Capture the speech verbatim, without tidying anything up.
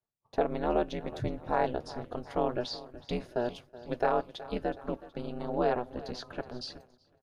Terminology between pilots and controllers differed without either group being aware of the discrepancy.